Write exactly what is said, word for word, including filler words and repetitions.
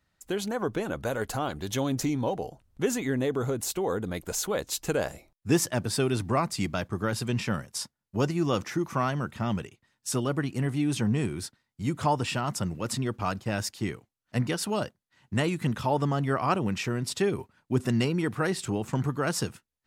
There's never been a better time to join T-Mobile. Visit your neighborhood store to make the switch today. This episode is brought to you by Progressive Insurance. Whether you love true crime or comedy, celebrity interviews or news, you call the shots on what's in your podcast queue. And guess what? Now you can call them on your auto insurance too with the Name Your Price tool from Progressive.